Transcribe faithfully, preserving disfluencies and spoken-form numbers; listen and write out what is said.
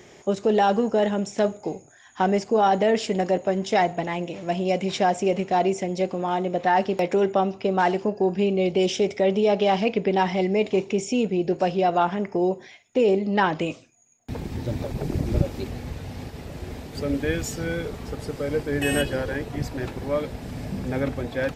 उसको लागू कर हम सबको हम इसको आदर्श नगर पंचायत बनाएंगे। वहीं अधिशासी अधिकारी संजय कुमार ने बताया कि पेट्रोल पंप के मालिकों को भी निर्देशित कर दिया गया है कि बिना हेलमेट के किसी भी दोपहिया वाहन को तेल ना दें। संदेश सबसे पहले तो ये देना चाह रहे हैं कि इस महपुरवा नगर पंचायत